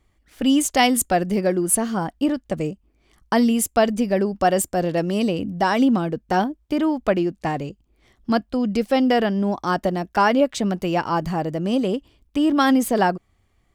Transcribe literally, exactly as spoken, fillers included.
Freestyle ಸ್ಪರ್ಧೆಗಳೂ ಸಹ ಇರುತ್ತವೆ, ಅಲ್ಲಿ ಸ್ಪರ್ಧಿಗಳು ಪರಸ್ಪರರ ಮೇಲೆ ದಾಳಿ ಮಾಡುತ್ತಾ ತಿರುವು ಪಡೆಯುತ್ತಾರೆ, ಮತ್ತು ಡಿಫೆಂಡರ್ ಅನ್ನು ಆತನ ಕಾರ್ಯಕ್ಷಮತೆಯ ಆಧಾರದ ಮೇಲೆ ತೀರ್ಮಾನಿಸಲಾಗುತ್ತದೆ.